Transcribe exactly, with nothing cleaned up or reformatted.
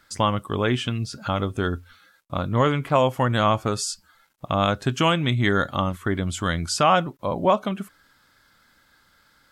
Islamic Relations out of their uh, Northern California office, uh, to join me here on Freedom's Ring. Saad, uh, welcome to